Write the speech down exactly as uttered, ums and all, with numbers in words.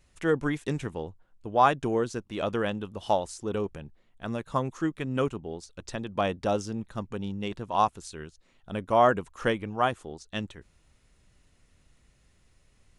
After a brief interval, the wide doors at the other end of the hall slid open, and the Konkrookan notables, attended by a dozen company native officers and a guard of Kragan rifles, entered.